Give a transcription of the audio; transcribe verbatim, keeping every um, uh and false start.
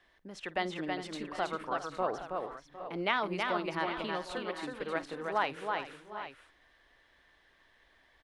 Mister Benjamin, Benjamin was too clever for us both, both. And now and he's now going he's to have penal servitude for the rest of his life. life.